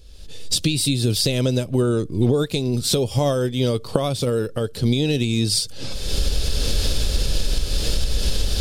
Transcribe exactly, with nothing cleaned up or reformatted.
species of salmon that we're working so hard, you know, across our, our communities